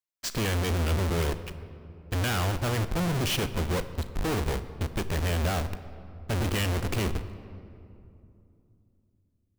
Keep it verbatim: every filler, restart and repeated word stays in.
Skye made another voyage, and now, having plummed the ship of what was portable and fit to hand out, I began with the cable.